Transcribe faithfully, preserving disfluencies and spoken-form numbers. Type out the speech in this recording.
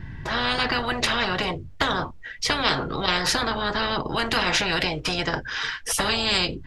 它那个温差有点大，像晚晚上的话，它温度还是有点低的，所以